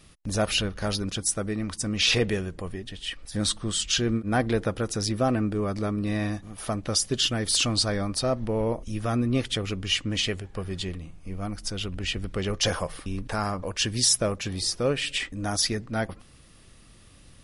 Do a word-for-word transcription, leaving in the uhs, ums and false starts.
Zawsze w każdym przedstawieniem chcemy siebie wypowiedzieć. W związku z czym nagle ta praca z Iwanem była dla mnie fantastyczna i wstrząsająca, bo Iwan nie chciał, żebyśmy się wypowiedzieli. Iwan chce, żeby się wypowiedział Czechow. I ta oczywista oczywistość nas jednak